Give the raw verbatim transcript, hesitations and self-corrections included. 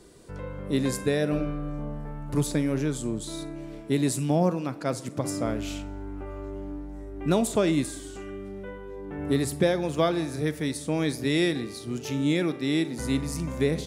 eles deram para o Senhor Jesus. Eles moram na casa de passagem. Não só isso, eles pegam os vales refeições deles, o dinheiro deles, e eles investem